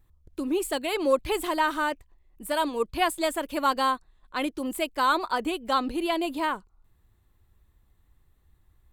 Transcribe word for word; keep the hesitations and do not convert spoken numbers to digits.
तुम्ही सगळे मोठे झाला आहात! जरा मोठे असल्यासारखे वागा आणि तुमचे काम अधिक गांभीर्याने घ्या.